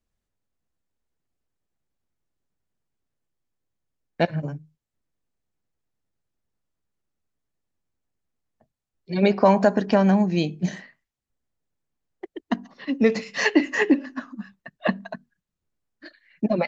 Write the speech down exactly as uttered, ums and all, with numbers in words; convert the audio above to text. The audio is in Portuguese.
Aham. Não me conta porque eu não vi. Não, tem- não,